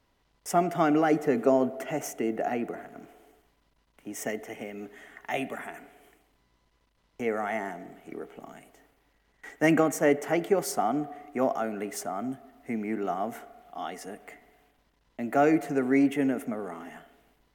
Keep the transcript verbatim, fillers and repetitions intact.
Sometime later, God tested Abraham. He said to him, "Abraham." "Here I am," he replied. Then God said, "Take your son, your only son, whom you love, Isaac, and go to the region of Moriah.